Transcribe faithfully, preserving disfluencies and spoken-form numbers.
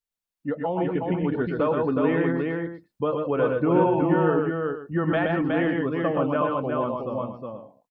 you're only competing with yourself with lyrics, but with a dual, you're you're you're matching lyrics with someone else on one song.